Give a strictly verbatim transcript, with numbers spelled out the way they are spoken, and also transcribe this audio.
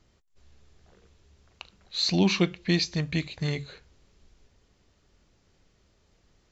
слушать песни пикник